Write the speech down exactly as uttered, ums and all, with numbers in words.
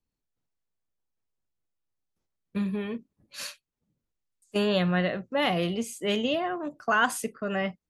Uhum. Sim, é, mara- é, ele, ele é um clássico, né?